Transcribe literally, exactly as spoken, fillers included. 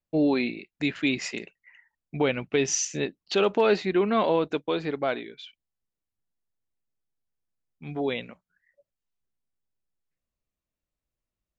Uy, difícil. Bueno, pues eh, solo puedo decir uno o te puedo decir varios. Bueno,